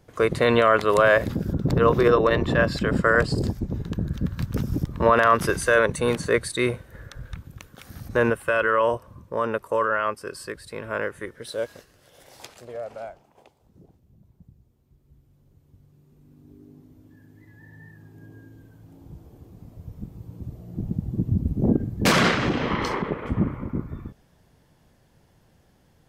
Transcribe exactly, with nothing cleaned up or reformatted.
ten yards away. It'll be the Winchester first, one ounce at seventeen sixty, then the Federal, one and a quarter ounce at sixteen hundred feet per second. I'll be right back.